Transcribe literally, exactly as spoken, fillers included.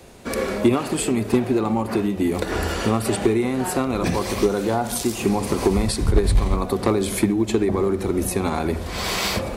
I nostri sono i tempi della morte di Dio. La nostra esperienza nel rapporto con i ragazzi ci mostra come essi crescono nella totale sfiducia dei valori tradizionali.